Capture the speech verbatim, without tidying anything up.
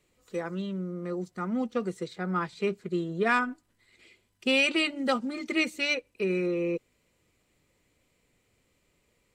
que a mí me gusta mucho, que se llama Jeffrey Young, que él en dos mil trece... Eh,